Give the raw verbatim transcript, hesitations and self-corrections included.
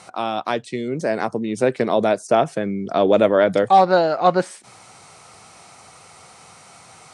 uh, iTunes and Apple Music and all that stuff and uh, whatever other all the all the.